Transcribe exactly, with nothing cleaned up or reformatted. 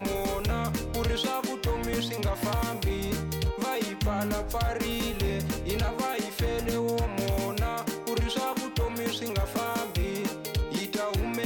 n'wona ku ri swa vutomi swi nga fambi va yi pfalaparile hina va yi fele wo mona ku ri swa vutomi swi nga fambi yi ta hume